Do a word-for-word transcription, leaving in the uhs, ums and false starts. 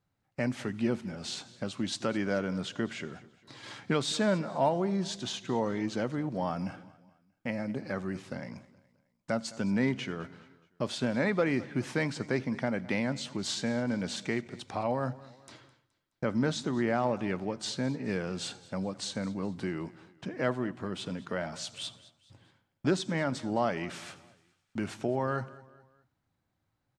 and forgiveness as we study that in the Scripture. You know, sin always destroys everyone and everything. That's the nature of sin. Anybody who thinks that they can kind of dance with sin and escape its power have missed the reality of what sin is and what sin will do to every person it grasps. This man's life before